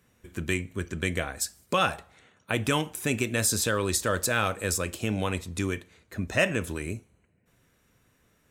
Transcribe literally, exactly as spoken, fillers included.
the big with the big guys. But I don't think it necessarily starts out as like him wanting to do it competitively.